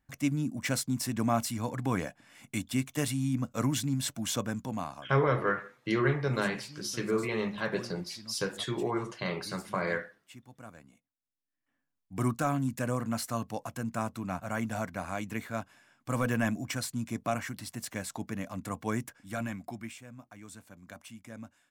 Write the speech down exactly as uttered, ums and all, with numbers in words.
aktivní účastníci domácího odboje, i ti, kteří jim různým způsobem pomáhali. However, during the night the civilian inhabitants set two oil tanks on fire. Brutální teror nastal po atentátu na Reinharda Heydricha, provedeném účastníky parašutistické skupiny Anthropoid Janem Kubišem a Josefem Gabčíkem